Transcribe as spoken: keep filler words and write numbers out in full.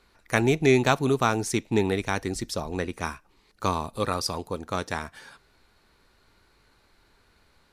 กันนิดนึงครับคุณผู้ฟัง สิบเอ็ดนาฬิกาถึง สิบสองนาฬิกาก็เราสองคนก็จะ